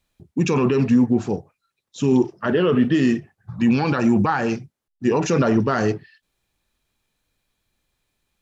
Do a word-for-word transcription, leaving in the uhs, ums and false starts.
Which one of them do you go for? So at the end of the day, the one that you buy, the option that you buy,